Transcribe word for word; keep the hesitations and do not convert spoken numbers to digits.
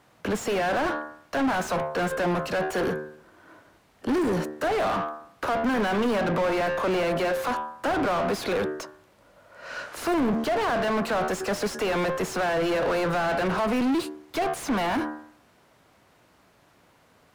applicera den här sortens demokrati? Litar jag på att mina medborgarkollegor fattar bra beslut? Funkar det här demokratiska systemet i Sverige och i världen? Har vi lyckats med